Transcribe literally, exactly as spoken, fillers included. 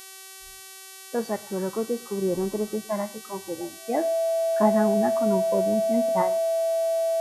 Los arqueólogos descubrieron trece salas de conferencias, cada una con un podio central.